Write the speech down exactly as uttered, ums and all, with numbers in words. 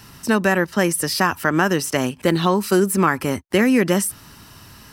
There's no better place to shop for Mother's Day than Whole Foods Market. They're your destination.